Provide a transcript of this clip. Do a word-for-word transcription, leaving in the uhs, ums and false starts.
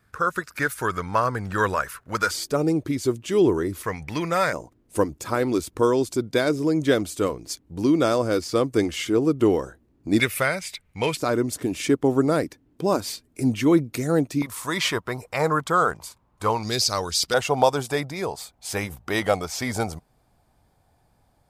Perfect gift for the mom in your life with a stunning piece of jewelry from Blue Nile. From timeless pearls to dazzling gemstones, Blue Nile has something she'll adore. Need it fast? Most items can ship overnight. Plus, enjoy guaranteed free shipping and returns. Don't miss our special Mother's Day deals. Save big on the season's